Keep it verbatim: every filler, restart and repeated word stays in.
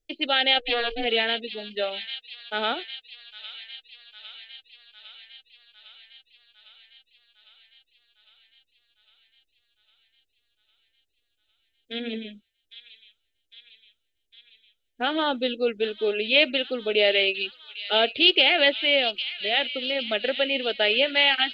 इसी बहाने आप यूपी हरियाणा भी घूम जाओ। हाँ हाँ। हम्म हम्म, हम्म। हाँ हाँ बिल्कुल बिल्कुल, ये बिल्कुल बढ़िया रहेगी। अ, ठीक है वैसे। अ, यार तुमने मटर पनीर बताई है, मैं आज